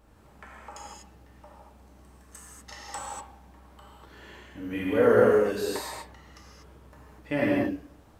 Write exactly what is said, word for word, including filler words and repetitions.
And beware of this pin